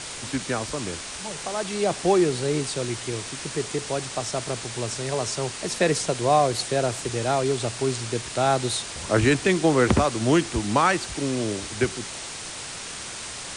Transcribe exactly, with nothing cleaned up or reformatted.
Tem orçamento. Bom, falar de apoios aí, senhor Liqueu, o que o P T pode passar para a população em relação à esfera estadual, à esfera federal e os apoios dos deputados? A gente tem conversado muito mais com o deputado